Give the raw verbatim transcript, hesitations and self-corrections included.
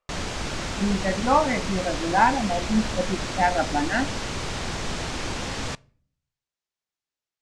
L'interior és irregular amb alguns petits terraplenats.